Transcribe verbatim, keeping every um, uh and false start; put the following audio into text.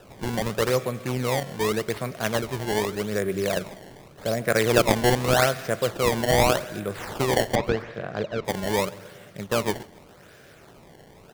y monitoreo continuo de lo que son análisis de vulnerabilidad. Saben que a raíz de la pandemia se ha puesto de moda los ciberataques al, al por mayor. Entonces,